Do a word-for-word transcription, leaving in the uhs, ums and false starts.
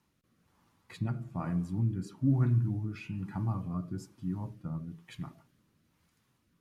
Knapp war ein Sohn des Hohenlohischen Kammerrates Georg David Knapp.